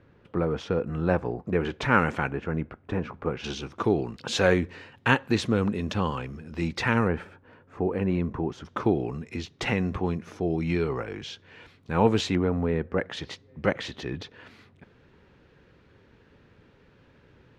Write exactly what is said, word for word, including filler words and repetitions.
below a certain level, there was a tariff added to any potential purchases of corn. So at this moment in time, the tariff for any imports of corn is ten point four euros. Now, obviously, when we're Brexit, Brexited,